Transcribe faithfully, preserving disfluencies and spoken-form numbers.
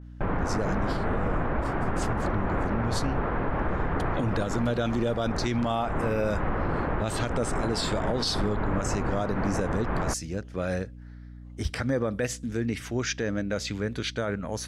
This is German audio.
dass sie eigentlich äh, fünf null gewinnen müssen. Und da sind wir dann wieder beim Thema, äh, was hat das alles für Auswirkungen, was hier gerade in dieser Welt passiert, weil ich kann mir beim besten Willen nicht vorstellen, wenn das Juventus-Stadion aus